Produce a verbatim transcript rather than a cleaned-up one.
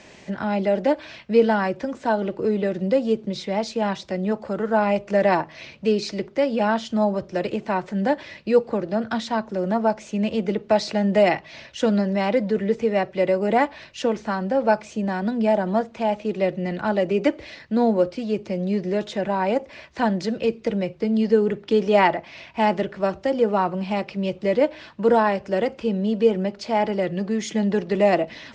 aylarda velayetin sağlık öýlerinde yetmiş beş ýaşdan ýokary raýatlara, değişiklikde ýaş nowbatlary esasında ýokurdan aşaklygyna vaksina edilip başlandy. Şondan bäri dürli sebeplere göre şol sanda vaksinanyň yaramaz täsirlerinden alad edip nowbaty ýeten ýüzlerçe raýat tanjym etdirmekden ýüzegirip gelýär. Häzirki wagtda Lewabyň häkimetleri bu raýatlara temmi bermek çärelerini güýçlendirdiler.